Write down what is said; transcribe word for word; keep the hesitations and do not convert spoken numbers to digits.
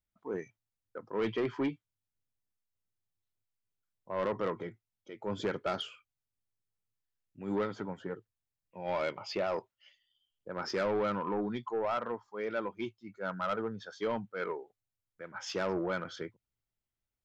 pues aproveché y fui. Ahora, pero qué, qué conciertazo. Muy bueno ese concierto. No, demasiado. Demasiado bueno. Lo único barro fue la logística, mala organización, pero demasiado bueno ese.